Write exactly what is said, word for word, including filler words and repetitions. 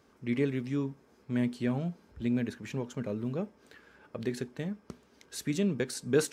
Detail review मैं किया हूँ, लिंक मैं डिस्क्रिप्शन बॉक्स में डाल दूँगा। आप देख सकते हैं स्पीजन बेस्ट